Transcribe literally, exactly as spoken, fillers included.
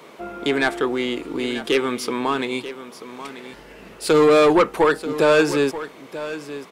even after we, we gave him some money. So uh, what Pork does is